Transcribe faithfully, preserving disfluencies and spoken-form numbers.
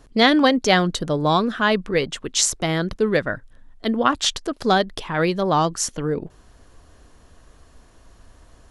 Nan went down to the long high bridge which spanned the river and watched the flood carry the logs through.